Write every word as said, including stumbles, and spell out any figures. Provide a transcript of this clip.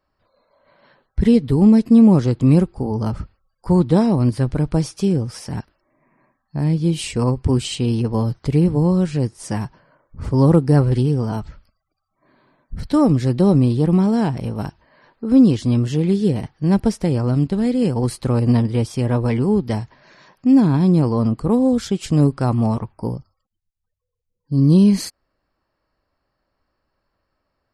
Придумать не может Меркулов, куда он запропастился. А еще пуще его тревожится Флор Гаврилов. В том же доме Ермолаева, в нижнем жилье, на постоялом дворе, устроенном для серого люда, нанял он крошечную каморку. Низ